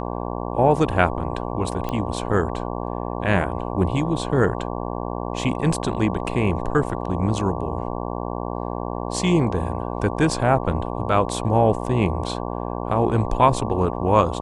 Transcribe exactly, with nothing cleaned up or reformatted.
All that happened was that he was hurt, and when he was hurt, she instantly became perfectly miserable. Seeing then that this happened about small things, how impossible it was